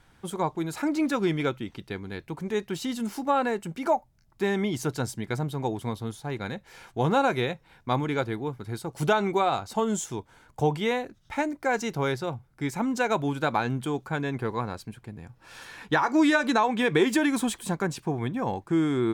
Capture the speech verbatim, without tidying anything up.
선수가 갖고 있는 상징적 의미가 또 있기 때문에 또 근데 또 시즌 후반에 좀 삐걱됨이 있었지 않습니까? 삼성과 오승환 선수 사이 간에 원활하게 마무리가 되고 돼서 구단과 선수 거기에 팬까지 더해서 그 삼자가 모두 다 만족하는 결과가 나왔으면 좋겠네요. 야구 이야기 나온 김에 메이저리그 소식도 잠깐 짚어보면요. 그